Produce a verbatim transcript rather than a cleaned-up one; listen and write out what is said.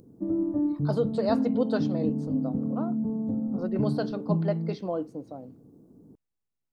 Also zuerst die Butter schmelzen dann, oder? Also die muss dann schon komplett geschmolzen sein.